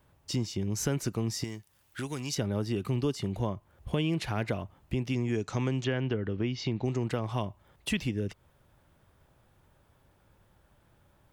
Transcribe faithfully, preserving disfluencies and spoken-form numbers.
进行三次更新。如果你想了解更多情况，欢迎查找并订阅 Common Gender 的微信公众账号。具体的